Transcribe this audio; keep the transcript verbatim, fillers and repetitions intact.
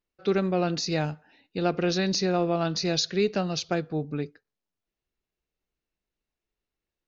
lectura en valencià i la presència del valencià escrit en l'espai públic.